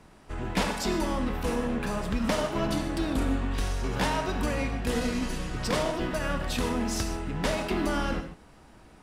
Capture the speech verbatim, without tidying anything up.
We'll get you on the phone cause we love what you do. We'll have a great day. It's all about choice. You're making my